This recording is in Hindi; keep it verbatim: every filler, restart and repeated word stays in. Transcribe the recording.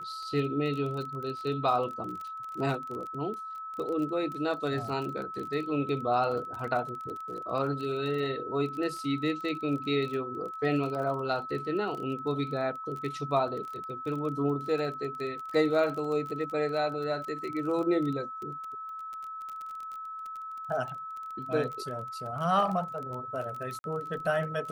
सिर में जो है थोड़े-से बाल कम थे, मैं आपको बताऊँ, तो उनको इतना हाँ। परेशान करते थे कि उनके बाल हटा देते थे और जो है वो इतने सीधे थे कि उनके जो पेन वगैरह वो लाते थे ना, उनको भी गायब करके छुपा देते थे। फिर वो ढूँढते रहते थे, कई बार तो वो इतने परेशान हो जाते थे कि रोने भी लगते थे। तो अच्छा अच्छा, हाँ मतलब होता रहता है स्कूल के टाइम में।